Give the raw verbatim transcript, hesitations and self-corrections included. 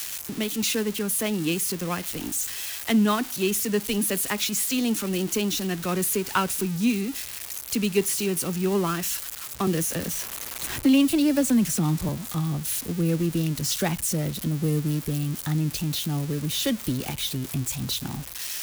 Making sure that you're saying yes to the right things and not yes to the things that's actually stealing from the intention that God has set out for you to be good stewards of your life on this earth. Nalene, can you give us an example of where we're being distracted and where we're being unintentional, where we should be actually intentional?